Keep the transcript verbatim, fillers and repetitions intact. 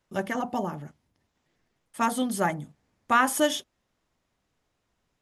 daquela palavra. Faz um desenho. Passas